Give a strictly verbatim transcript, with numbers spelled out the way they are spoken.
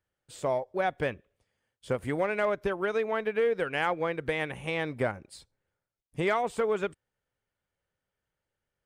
assault weapon. So if you want to know what they're really going to do, they're now going to ban handguns. He also was